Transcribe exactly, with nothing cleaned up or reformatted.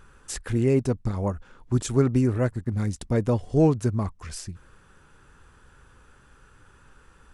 create a power which will be recognized by the whole democracy.